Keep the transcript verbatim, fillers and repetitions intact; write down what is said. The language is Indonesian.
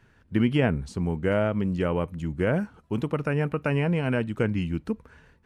Demikian, semoga menjawab juga untuk pertanyaan-pertanyaan yang Anda ajukan di YouTube.